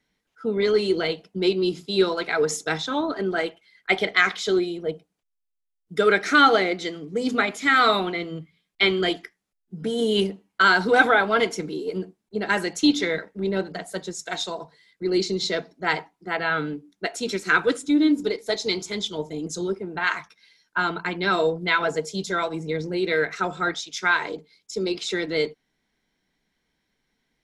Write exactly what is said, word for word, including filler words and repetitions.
who really like made me feel like I was special and like I could actually like go to college and leave my town and, and like be uh, whoever I wanted to be. And, you know, as a teacher, we know that that's such a special relationship that, that, um, that teachers have with students, but it's such an intentional thing. So looking back, um, I know now as a teacher, all these years later, how hard she tried to make sure that